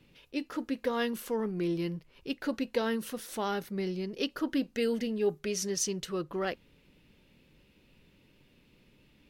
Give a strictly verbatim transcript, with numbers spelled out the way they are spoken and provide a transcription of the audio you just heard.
It could be going for a million. It could be going for five million. It could be building your business into a great...